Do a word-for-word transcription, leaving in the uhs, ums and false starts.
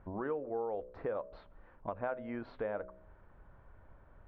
real-world tips on how to use static.